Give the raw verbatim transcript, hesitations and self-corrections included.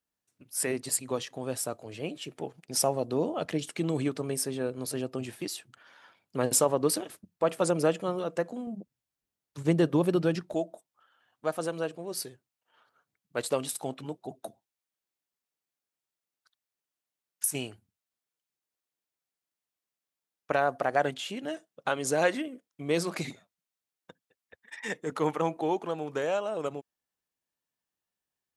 Você disse que gosta de conversar com gente, pô, em Salvador, acredito que no Rio também seja, não seja tão difícil, mas em Salvador você pode fazer amizade com- até com vendedor, vendedor de coco, vai fazer amizade com você. Vai te dar um desconto no coco. Sim, pra, pra garantir, né, a amizade, mesmo que eu comprar um coco na mão dela, ou na mão